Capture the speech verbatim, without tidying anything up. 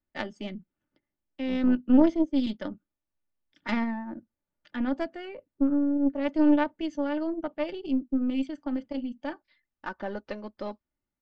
al cien. Ujú. Em, muy sencillito. Ah, anótate, mm, tráete un lápiz o algo, un papel y me dices cuando estés lista. Acá lo tengo todo